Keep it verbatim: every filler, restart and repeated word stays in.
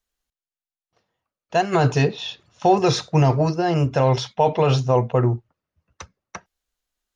Tanmateix, fou desconeguda entre els pobles del Perú.